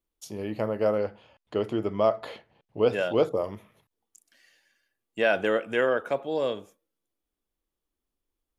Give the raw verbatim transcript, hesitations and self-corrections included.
So, you know, you kinda gotta go through the muck with Yeah. with them. Yeah, there are there are a couple of